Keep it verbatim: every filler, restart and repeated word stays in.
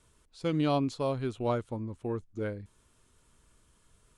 Semyon saw his wife on the fourth day.